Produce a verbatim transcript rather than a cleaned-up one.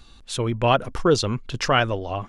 So he bought a prism to try the law,